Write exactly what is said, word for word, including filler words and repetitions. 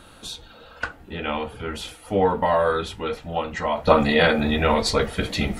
You know, if there's four bars with one dropped on the end, then you know it's like fifteen